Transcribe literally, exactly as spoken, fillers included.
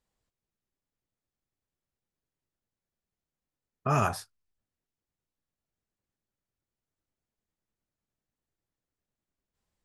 Ah, c-